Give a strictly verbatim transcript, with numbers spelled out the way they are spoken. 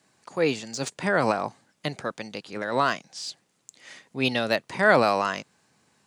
equations of parallel and perpendicular lines. We know that parallel lines